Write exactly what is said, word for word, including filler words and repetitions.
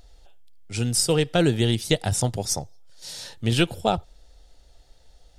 Je ne saurais pas le vérifier à cent pour cent. Mais je crois